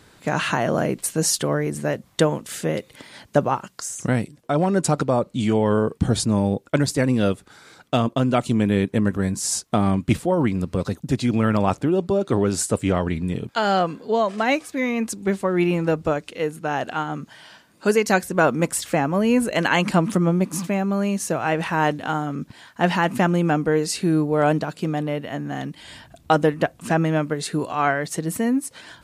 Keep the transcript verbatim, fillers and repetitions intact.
uh, highlights the stories that don't fit the box. Right. I want to talk about your personal understanding of Um, undocumented immigrants um, before reading the book. Like, did you learn a lot through the book, or was it stuff you already knew? Um, well, my experience before reading the book is that um, Jose talks about mixed families, and I come from a mixed family. So I've had um, I've had family members who were undocumented, and then other do- family members who are citizens.